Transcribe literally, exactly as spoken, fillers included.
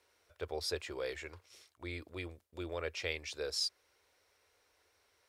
situation. We we we want to change this.